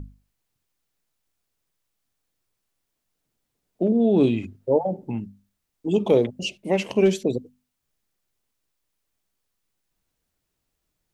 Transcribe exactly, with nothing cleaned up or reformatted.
Ui, top. Mas o quê? Vais, vais correr este.